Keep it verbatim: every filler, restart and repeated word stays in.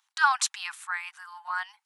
Don't be afraid, little one.